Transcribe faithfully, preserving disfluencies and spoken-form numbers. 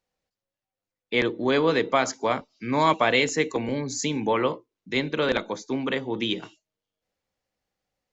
El huevo de Pascua no aparece como un símbolo dentro de la costumbre judía.